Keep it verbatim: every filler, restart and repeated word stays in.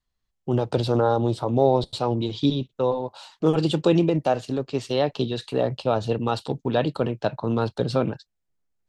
una persona muy famosa, un viejito, mejor dicho, pueden inventarse lo que sea que ellos crean que va a ser más popular y conectar con más personas.